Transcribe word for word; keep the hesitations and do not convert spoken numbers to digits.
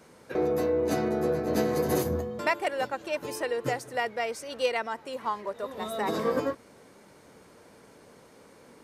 Bekerülök a képviselőtestületbe, és ígérem, a ti hangotok leszek.